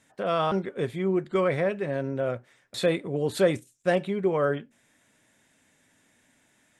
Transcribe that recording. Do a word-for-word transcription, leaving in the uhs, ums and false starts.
Uh, if you would go ahead and uh, say, we'll say thank you to our